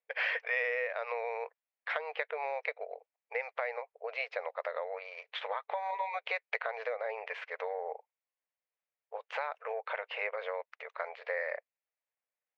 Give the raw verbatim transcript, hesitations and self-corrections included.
で、あの、観客も結構年配のおじいちゃんの方が多い、ちょっと若者向けって感じではないんですけど、ザ・ローカル競馬場っていう感じで、